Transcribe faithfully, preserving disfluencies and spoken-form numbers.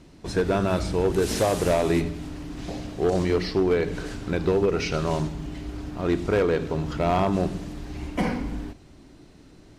se danas ovdje sabrali u ovom još uvijek nedovršenom, ali prelepom hramu,